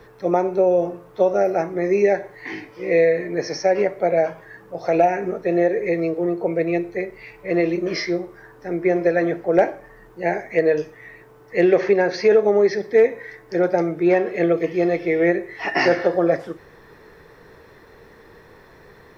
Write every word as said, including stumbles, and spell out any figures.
tomando todas las medidas eh, necesarias para ojalá no tener eh, ningún inconveniente en el inicio también del año escolar, ya en el en lo financiero, como dice usted, pero también en lo que tiene que ver, ¿cierto?, con la estructura